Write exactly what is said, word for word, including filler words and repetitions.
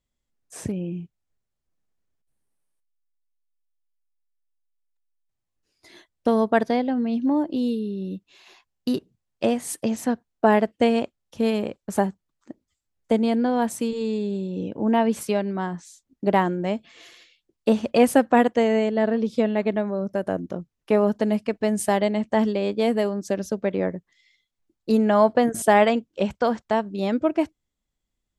Sí. Todo parte de lo mismo y, y es esa parte que, o sea, teniendo así una visión más grande, es esa parte de la religión la que no me gusta tanto, que vos tenés que pensar en estas leyes de un ser superior y no pensar en esto está bien porque